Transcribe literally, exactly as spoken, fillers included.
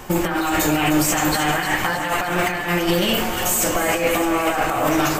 utama bunga Nusantara. Harapan kami sebagai pengelola Pak Omah